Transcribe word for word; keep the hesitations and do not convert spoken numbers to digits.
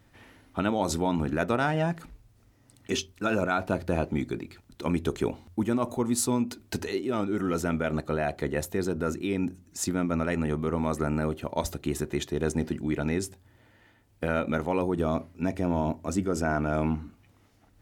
hanem az van, hogy ledarálják, és ledarálták, tehát működik, ami tök jó. Ugyanakkor viszont, tehát olyan örül az embernek a lelke, hogy ezt érzed, de az én szívemben a legnagyobb öröm az lenne, hogyha azt a készítést éreznéd, hogy újra nézd, mert valahogy a, nekem a, az igazán